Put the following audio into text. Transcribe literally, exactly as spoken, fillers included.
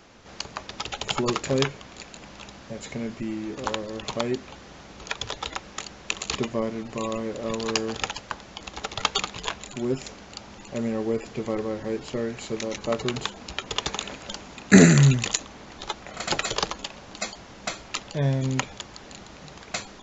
float type. That's going to be our height divided by our width. I mean our width divided by height, sorry, so that backwards. And